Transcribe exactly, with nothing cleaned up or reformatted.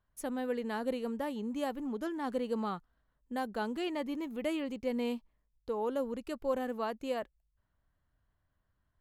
சமவெளி நாகரிகம் தான் இந்தியாவின் முதல் நாகரிகமா? நான் கங்கை நதின்னு விடை எழுதிட்டேனே. தோல உரிக்கப் போறார் வாத்தியார்.